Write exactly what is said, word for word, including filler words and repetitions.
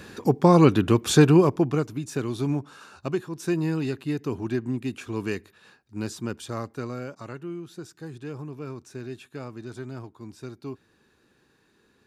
O pár let dopředu a pobrat více rozumu, abych ocenil, jaký je to hudebník i člověk. Dnes jsme přátelé a raduju se z každého nového CDčka a vydařeného koncertu.